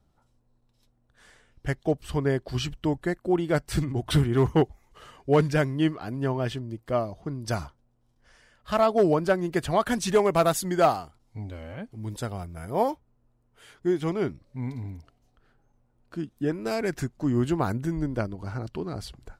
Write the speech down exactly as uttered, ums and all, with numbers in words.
배꼽 손에 구십 도 꾀꼬리 같은 목소리로 원장님 안녕하십니까 혼자 하라고 원장님께 정확한 지령을 받았습니다. 네. 문자가 왔나요? 그 저는 음, 음. 그 옛날에 듣고 요즘 안 듣는 단어가 하나 또 나왔습니다.